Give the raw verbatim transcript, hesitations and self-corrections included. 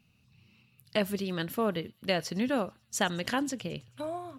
er fordi man får det der til nytår sammen med kransekage. Oh.